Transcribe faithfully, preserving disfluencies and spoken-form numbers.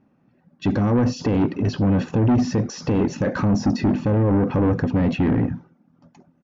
Jigawa State is one of thirty-six states that constitute Federal Republic of Nigeria.